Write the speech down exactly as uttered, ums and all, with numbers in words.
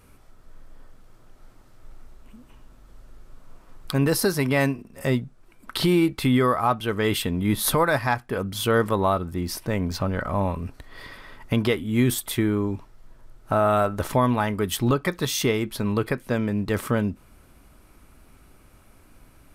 And this is, again, a key to your observation. You sort of have to observe a lot of these things on your own and get used to uh, the form language. Look at the shapes and look at them in different